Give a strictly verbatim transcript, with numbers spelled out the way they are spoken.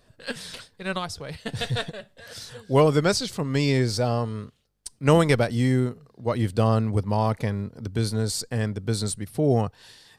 In a nice way. Well, the message from me is um, knowing about you, what you've done with Mark and the business and the business before,